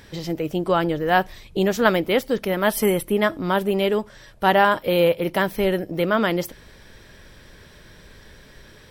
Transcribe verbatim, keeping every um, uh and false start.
sesenta y cinco años de edad. Y no solamente esto, es que además se destina más dinero para eh, el cáncer de mama en esta